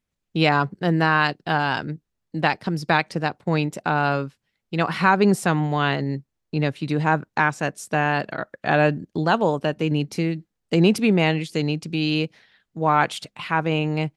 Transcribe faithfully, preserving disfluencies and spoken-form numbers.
Yeah. And that, um, that comes back to that point of, you know, having someone, you know, if you do have assets that are at a level that they need to, they need to be managed, they need to be watched, having